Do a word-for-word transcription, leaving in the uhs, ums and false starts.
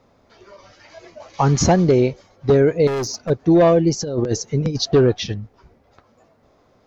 On Sunday there is a two-hourly service in each direction.